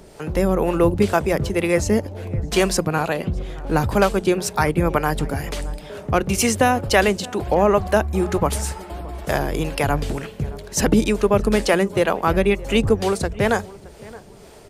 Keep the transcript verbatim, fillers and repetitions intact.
जानते हैं और उन लोग भी काफ़ी अच्छी तरीके से जेम्स बना रहे हैं, लाखों लाखों जेम्स आईडी में बना चुका है। और this is the challenge to all of the YouTubers in carrom pool. सभी यूट्यूबर को मैं चैलेंज दे रहा हूँ, अगर ये ट्रिक को बोल सकते हैं ना